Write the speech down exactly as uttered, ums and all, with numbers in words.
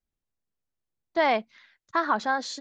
对，它好像是